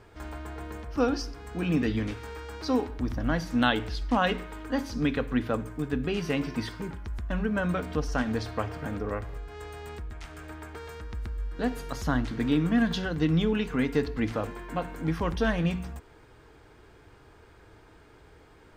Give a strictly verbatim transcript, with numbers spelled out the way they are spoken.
First, we'll need a unit. So, with a nice knight sprite, let's make a prefab with the base entity script and remember to assign the sprite renderer. Let's assign to the game manager the newly created prefab, but before trying it,